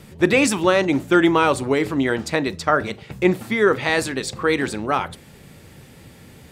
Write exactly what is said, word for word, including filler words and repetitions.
The days of landing thirty miles away from your intended target in fear of hazardous craters and rocks